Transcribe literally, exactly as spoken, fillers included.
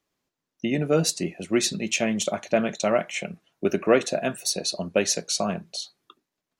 The university has recently changed academic direction with a greater emphasis on basic science.